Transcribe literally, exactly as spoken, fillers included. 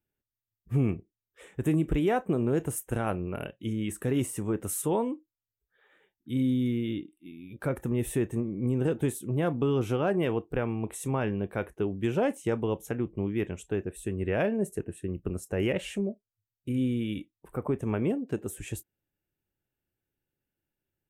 Хм. Это неприятно, но это странно. И, скорее всего, это сон. И, и как-то мне все это не нравится. То есть у меня было желание вот прям максимально как-то убежать. Я был абсолютно уверен, что это все нереальность, это все не по-настоящему. И в какой-то момент это существо